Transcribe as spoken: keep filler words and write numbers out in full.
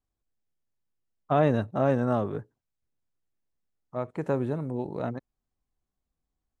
Aynen, aynen abi. Hakkı tabii canım bu yani